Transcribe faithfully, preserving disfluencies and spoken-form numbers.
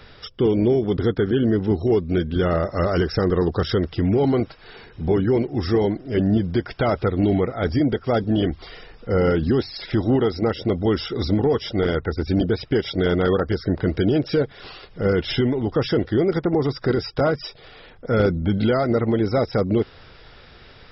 што ну вот гэта вельмі выгодны для Александра Лукашэнкі момант, бо ён ужо не дыктатар нумар адзін, дакладней, ёсць фігура значна больш змрочная, так сказать, небяспечная на еўрапейскім кантыненце, чым Лукашэнка. Ён гэта можа скарыстаць для нармалізацыі адной